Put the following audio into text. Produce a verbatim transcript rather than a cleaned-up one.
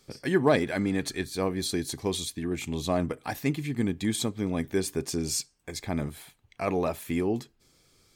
You're right. I mean, it's it's obviously it's the closest to the original design, but I think if you're going to do something like this that's as as kind of out of left field,